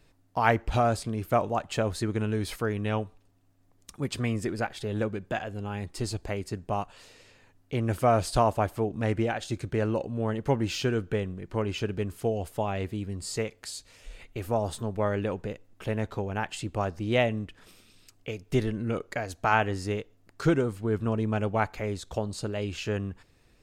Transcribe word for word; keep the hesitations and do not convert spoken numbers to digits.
I personally felt like Chelsea were going to lose three nil, which means it was actually a little bit better than I anticipated. But in the first half, I thought maybe it actually could be a lot more, and it probably should have been. It probably should have been four, five, even six, if Arsenal were a little bit clinical. And actually, by the end, it didn't look as bad as it could have, with Noni Maduake's consolation.